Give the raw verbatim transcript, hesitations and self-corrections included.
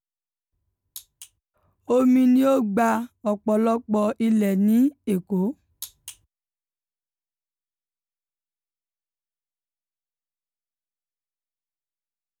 Omi ni ó gba ọ̀pọ̀lọpọ̀ ilẹ̀ ní Èkó.